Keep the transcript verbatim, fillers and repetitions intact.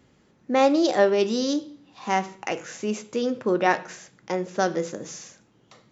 many already have existing products and services